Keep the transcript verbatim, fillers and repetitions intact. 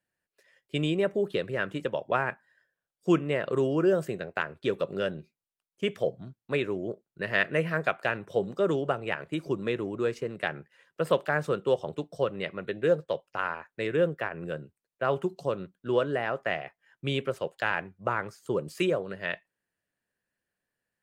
ทีนี้เนี่ยผู้เขียนพยายามที่จะบอกว่าคุณเนี่ยรู้เรื่องสิ่งต่างๆเกี่ยวกับเงินที่ผมไม่รู้นะฮะในทางกลับกันผมก็รู้บางอย่างที่คุณไม่รู้ด้วยเช่นกันประสบการณ์ส่วนตัวของทุกคนเนี่ยมันเป็นเรื่องตบตาในเรื่องการเงินเราทุกคนล้วนแล้วแต่มีประสบการณ์บางส่วนเสี้ยวนะฮะ